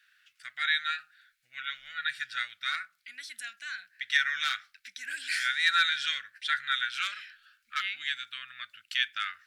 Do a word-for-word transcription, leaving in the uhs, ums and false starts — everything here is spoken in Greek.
Θα πάρει ένα, όπως λέγω, ένα χετζαουτά. Ένα χετζαουτά. Πικερολά. Πικερολά. Δηλαδή ένα λεζόρ. Ψάχνει ένα λεζόρ. Okay. Ακούγεται το όνομα του Κέτα